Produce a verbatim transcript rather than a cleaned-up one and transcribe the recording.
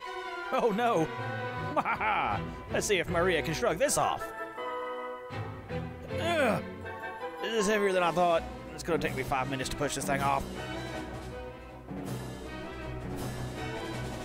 Oh no! Let's see if Maria can shrug this off. Ugh. This is heavier than I thought. It's gonna take me five minutes to push this thing off.